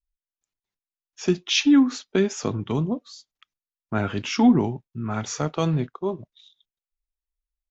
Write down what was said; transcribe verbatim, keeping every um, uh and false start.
Se ĉiu speson donos, malriĉulo malsaton ne konos.